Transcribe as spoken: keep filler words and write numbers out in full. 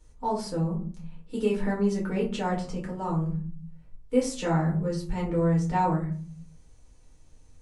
Also, he gave Hermes a great jar to take along. This jar was Pandora's dower.